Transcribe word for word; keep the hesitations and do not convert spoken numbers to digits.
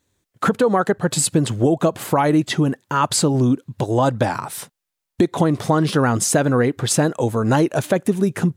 Crypto market participants woke up Friday to an absolute bloodbath. Bitcoin plunged around seven or eight percent overnight, effectively completely